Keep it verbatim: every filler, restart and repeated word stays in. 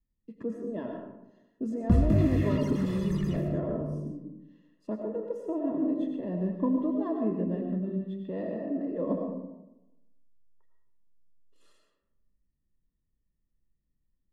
E cozinhar. Cozinhar não é um negócio muito legal, assim. Só quando a pessoa realmente quer, né? Como tudo na vida, né? Quando a gente quer, é melhor.